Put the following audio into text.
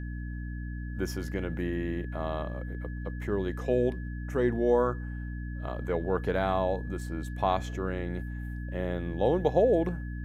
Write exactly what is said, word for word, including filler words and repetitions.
This is going to be uh, a, a purely cold trade war. Uh, they'll work it out. This is posturing. And lo and behold,